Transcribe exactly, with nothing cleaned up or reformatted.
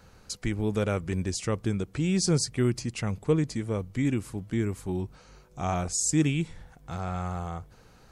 People that have been disrupting the peace and security, tranquility of our beautiful, beautiful uh, city. Uh,